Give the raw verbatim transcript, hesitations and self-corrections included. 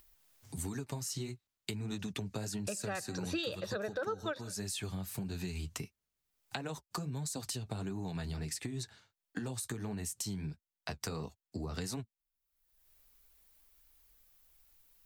Vous le pensiez, et nous ne doutons pas une Exacto. seule seconde sí, que votre propos por... reposait sur un fond de vérité. Alors comment sortir par le haut en maniant l'excuse lorsque l'on estime, à tort ou à raison,